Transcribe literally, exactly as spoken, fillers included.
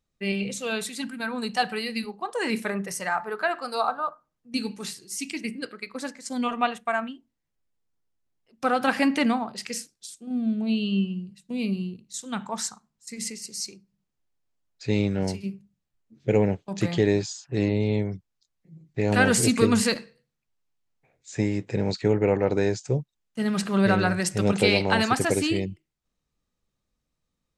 de eso, sois el primer mundo y tal, pero yo digo, ¿cuánto de diferente será? Pero claro, cuando hablo, digo, pues sí que es distinto, porque hay cosas que son normales para mí, para otra gente no, es que es, es muy, es muy, es una cosa. Sí, sí, sí, sí, Sí, no. sí, Pero bueno, ok. si quieres, eh, Claro, digamos, sí, es que podemos, eh, sí, tenemos que volver a hablar de esto tenemos que volver a hablar de en, esto, en otra porque llamada, si te además parece bien. así